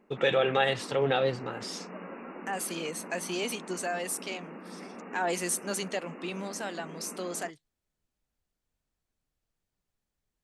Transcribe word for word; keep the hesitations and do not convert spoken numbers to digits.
Superó al maestro una vez más. Así es, así es. Y tú sabes que a veces nos interrumpimos, hablamos todos al